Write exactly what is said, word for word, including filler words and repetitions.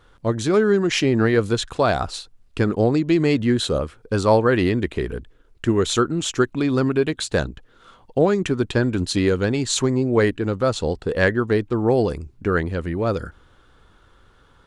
Auxiliary machinery of this class can only be made use of, as already indicated, to a certain strictly limited extent, owing to the tendency of any swinging weight in a vessel to aggravate the rolling during heavy weather.